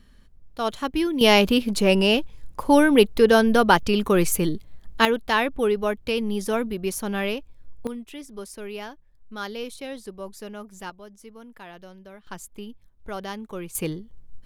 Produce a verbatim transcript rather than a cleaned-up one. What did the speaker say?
তথাপিও ন্যায়াধীশ ঝেঙে খোৰ মৃত্যুদণ্ড বাতিল কৰিছিল আৰু তাৰ পৰিৱৰ্তে নিজৰ বিবেচনাৰে ঊনত্ৰিছ বছৰীয়া মালয়েছিয়াৰ যুৱকজনক যাৱজ্জীৱন কাৰাদণ্ডৰ শাস্তি প্ৰদান কৰিছিল।